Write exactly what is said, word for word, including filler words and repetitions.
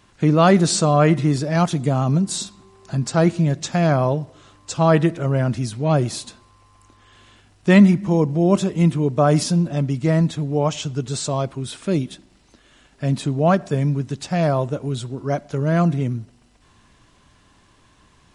He laid aside his outer garments and, taking a towel, tied it around his waist. Then he poured water into a basin and began to wash the disciples' feet and to wipe them with the towel that was wrapped around him.